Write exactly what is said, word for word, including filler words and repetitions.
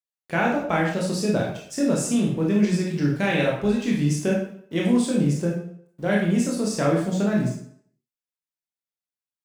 cada parte da sociedade. Sendo assim, podemos dizer que Durkheim era positivista, evolucionista, darwinista social e funcionalista.